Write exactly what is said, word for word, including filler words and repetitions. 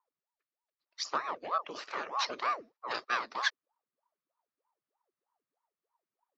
صاحب دختر شدن و بعدش